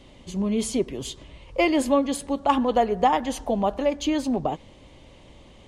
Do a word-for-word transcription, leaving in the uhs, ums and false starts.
Os municípios, eles vão disputar modalidades como atletismo,